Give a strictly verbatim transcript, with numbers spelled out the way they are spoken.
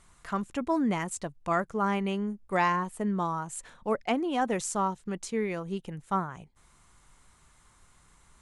comfortable nest of bark lining, grass, and moss, or any other soft material he can find.